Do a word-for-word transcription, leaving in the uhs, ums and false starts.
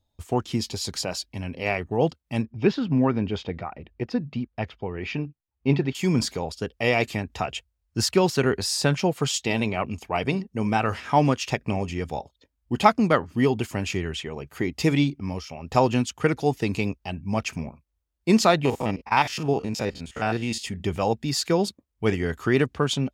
The Four Keys to Success in an A I World. And this is more than just a guide. It's a deep exploration into the human skills that A I can't touch, the skills that are essential for standing out and thriving, no matter how much technology evolves. We're talking about real differentiators here, like creativity, emotional intelligence, critical thinking, and much more. Inside, you'll find actionable insights and strategies to develop these skills, whether you're a creative person,